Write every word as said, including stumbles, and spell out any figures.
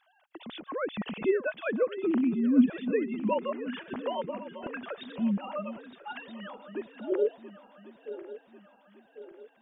It's a surprise you to hear that I don't believe you and this lady's mother. Father, I've seen her. I know this.